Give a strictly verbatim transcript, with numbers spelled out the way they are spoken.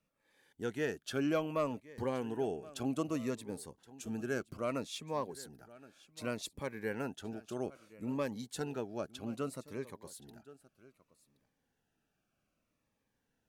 여기에 전력망 불안으로 정전도 이어지면서 주민들의 불안은 심화하고 있습니다. 지난 십팔 일에는 전국적으로 육만 이천 가구가 정전 사태를 겪었습니다.